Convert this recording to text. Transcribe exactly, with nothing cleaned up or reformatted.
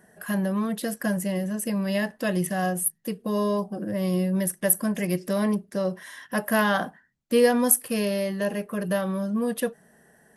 sacando muchas canciones así muy actualizadas, tipo eh, mezclas con reggaetón y todo. Acá, digamos que la recordamos mucho